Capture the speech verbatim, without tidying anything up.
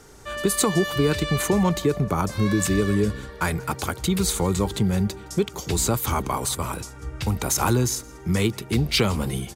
bis zur hochwertigen vormontierten Badmöbelserie ein attraktives Vollsortiment mit großer Farbauswahl. Und das alles made in Germany.